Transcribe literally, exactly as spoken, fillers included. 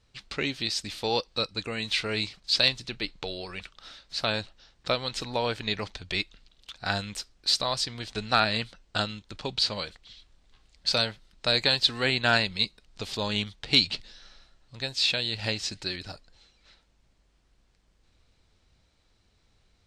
previously thought that the green tree sounded a bit boring, so they want to liven it up a bit, and starting with the name and the pub sign. So they're going to rename it the Flying Pig. I'm going to show you how to do that.